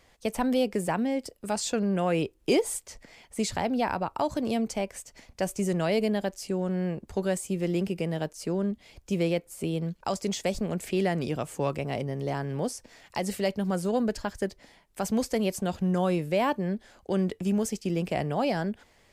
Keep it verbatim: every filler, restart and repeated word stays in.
Jetzt haben wir gesammelt, was schon neu ist. Sie schreiben ja aber auch in Ihrem Text, dass diese neue Generation, progressive linke Generation, die wir jetzt sehen, aus den Schwächen und Fehlern ihrer VorgängerInnen lernen muss. Also vielleicht nochmal so rum betrachtet, was muss denn jetzt noch neu werden und wie muss sich die Linke erneuern?